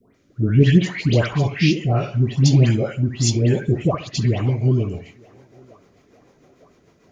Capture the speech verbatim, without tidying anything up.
Le viaduc qui la franchit à Lutingen-Lutingen est particulièrement renommé.